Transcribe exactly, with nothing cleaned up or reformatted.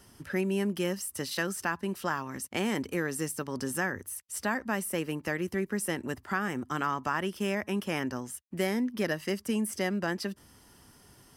premium gifts to show-stopping flowers, and irresistible desserts. Start by saving thirty-three percent with Prime on all body care and candles. Then get a fifteen-stem bunch of